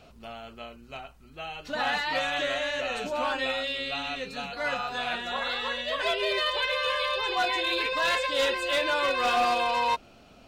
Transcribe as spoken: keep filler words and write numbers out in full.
La la la la. Plastic twenty. It's his birthday. twenty, twenty, twenty, twenty, twenty, twenty, twenty, twenty, twenty, twenty, twenty, twenty, twenty, twenty,